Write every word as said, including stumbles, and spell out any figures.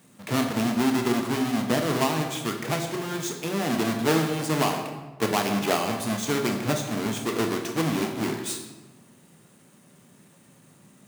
company rooted in creating better lives for customers and employees alike, providing jobs and serving customers for over twenty-eight years.